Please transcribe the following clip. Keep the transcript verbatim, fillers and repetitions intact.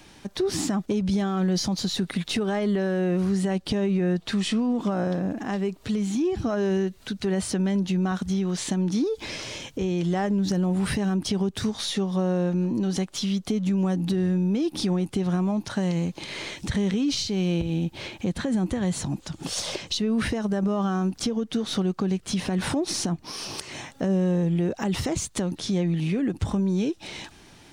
à tous. Eh bien, le centre socioculturel euh, vous accueille euh, toujours euh, avec plaisir euh, toute la semaine du mardi au samedi. Et là, nous allons vous faire un petit retour sur euh, nos activités du mois de mai qui ont été vraiment très, très riches et, et très intéressantes. Je vais vous faire d'abord un petit retour sur le collectif Alphonse, euh, le Alfest qui a eu lieu le premier